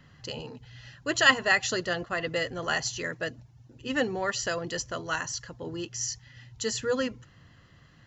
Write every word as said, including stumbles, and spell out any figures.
which I have actually done quite a bit in the last year, but even more so in just the last couple weeks, just really